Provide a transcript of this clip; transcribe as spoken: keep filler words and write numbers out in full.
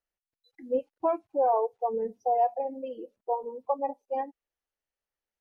Victor Crowe comenzó de aprendiz con un comerciante